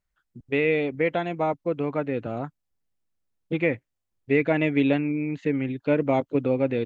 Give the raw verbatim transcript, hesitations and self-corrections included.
बे बेटा ने बाप को धोखा देता। ठीक है। बेटा ने विलन से मिलकर बाप को धोखा दे